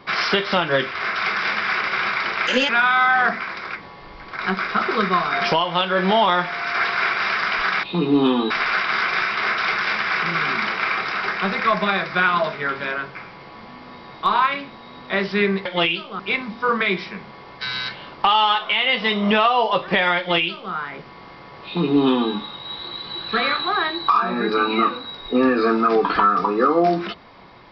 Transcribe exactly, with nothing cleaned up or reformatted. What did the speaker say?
six hundred. An R. A couple of R's. twelve hundred more. Mm-hmm. I think I'll buy a valve here, Vanna. I, as in information. Uh, N as in no, apparently. Mm-hmm. Player one. I as in no, N as in no, apparently. Yo.